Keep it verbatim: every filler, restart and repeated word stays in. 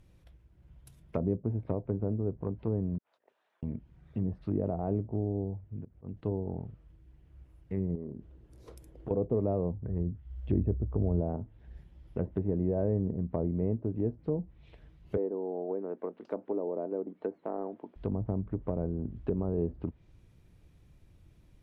También pues estaba pensando de pronto en, en, en estudiar algo, de pronto, eh, por otro lado, eh, yo hice pues como la, la especialidad en, en pavimentos y esto, pero bueno, de pronto el campo laboral ahorita está un poquito más amplio para el tema de